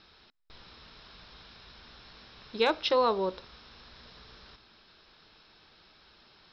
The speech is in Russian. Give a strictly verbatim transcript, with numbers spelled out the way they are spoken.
я пчеловод